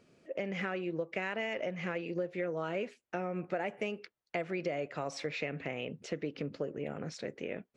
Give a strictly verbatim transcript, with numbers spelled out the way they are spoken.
in how you look at it and how you live your life. Um, but I think every day calls for champagne, to be completely honest with you.